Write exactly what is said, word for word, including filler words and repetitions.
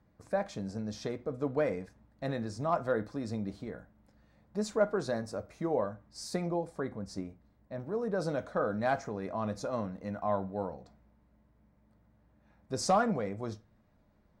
imperfections in the shape of the wave, and it is not very pleasing to hear. This represents a pure, single frequency and really doesn't occur naturally on its own in our world. The sine wave was